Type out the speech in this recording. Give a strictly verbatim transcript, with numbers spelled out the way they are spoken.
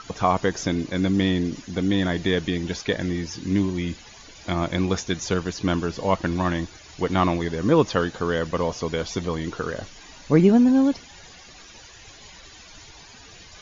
topics, and, and the main the main idea being just getting these newly uh, enlisted service members off and running with not only their military career but also their civilian career. Were you in the military?